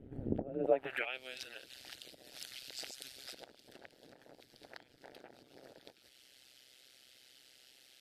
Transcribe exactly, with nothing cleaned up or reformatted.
There's like the driveway, isn't it?